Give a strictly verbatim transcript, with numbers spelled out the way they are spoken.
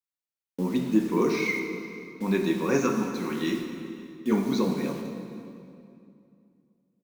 On vide des poches, on est des vrais aventuriers et on vous emmerde.